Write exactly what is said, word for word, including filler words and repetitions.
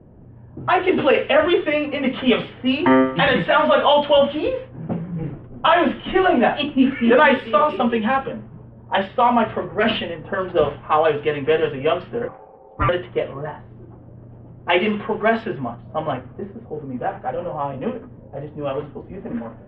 I can play everything in the key of C, and it sounds like all twelve keys? I was killing that. Then I saw something happen. I saw my progression in terms of how I was getting better as a youngster. I started to get less. I didn't progress as much. I'm like, this is holding me back. I don't know how I knew it. I just knew I wasn't supposed to use it anymore.